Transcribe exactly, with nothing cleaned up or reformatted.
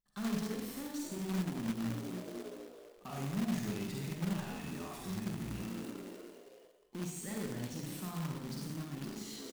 I take first in the morning. I usually take a nap in the afternoon. We celebrated far into the night.